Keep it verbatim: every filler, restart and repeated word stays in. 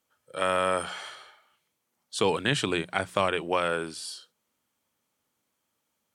Uh, so initially, I thought it was